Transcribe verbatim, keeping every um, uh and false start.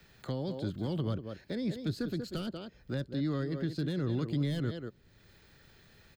Call to Walt about any specific stock that you are interested in or looking at, or